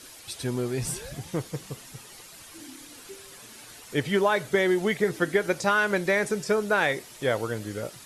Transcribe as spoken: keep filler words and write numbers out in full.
There's two movies. If you like, baby, we can forget the time and dance until night. Yeah, we're gonna do that.